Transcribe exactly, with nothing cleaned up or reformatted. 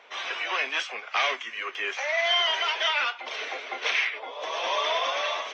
If you win this one, I'll give you a kiss. Oh, my God.